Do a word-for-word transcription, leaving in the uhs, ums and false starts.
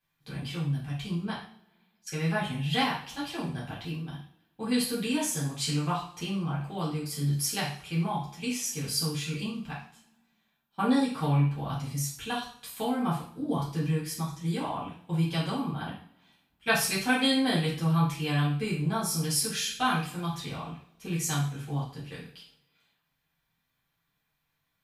kronor per timme. Ska vi verkligen räkna kronor per timme? Och hur står det sig mot kilowattimmar, koldioxidutsläpp, klimatrisker och social impact? Har ni koll på att det finns plattformar för återbruksmaterial och vilka de är? Plötsligt har det blivit möjligt att hantera en byggnad som resursbank för material, till exempel för återbruk.